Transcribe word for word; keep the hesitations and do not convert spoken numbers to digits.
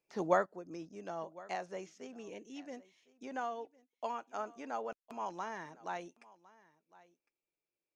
to work with me, you know, as they see me, and even, you know, on on you know, when I'm online, like